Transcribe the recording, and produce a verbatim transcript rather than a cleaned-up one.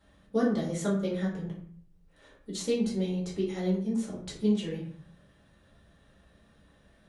One day something happened, which seemed to me to be adding insult to injury.